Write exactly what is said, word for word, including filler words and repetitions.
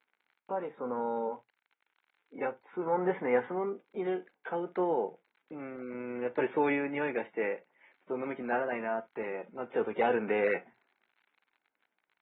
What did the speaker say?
ぱりその安物ですね。安物買うと、うーん、やっぱりそういう匂いがして、ちょっと飲む気にならないなってなっちゃう時あるんで、